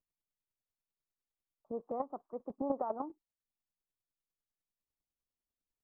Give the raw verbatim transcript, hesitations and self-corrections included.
ठीक है, सबसे कितनी निकालूं?